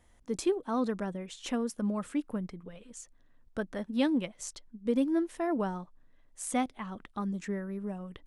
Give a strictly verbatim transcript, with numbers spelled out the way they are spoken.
The two elder brothers chose the more frequented ways, but the youngest, bidding them farewell, set out on the dreary road.